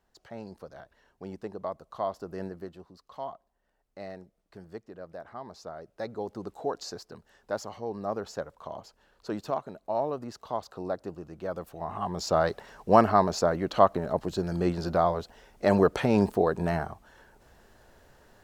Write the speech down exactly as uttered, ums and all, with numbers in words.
paying for that. When you think about the cost of the individual who's caught and convicted of that homicide, that go through the court system. That's a whole nother set of costs. So you're talking all of these costs collectively together for a homicide. One homicide, you're talking upwards in the millions of dollars, and we're paying for it now.